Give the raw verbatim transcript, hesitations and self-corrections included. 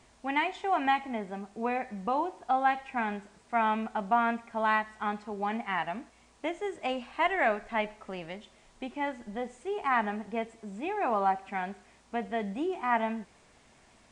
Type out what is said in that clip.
When I show a mechanism where both electrons from a bond collapse onto one atom, this is a heterotype cleavage because the C atom gets zero electrons, but the D atom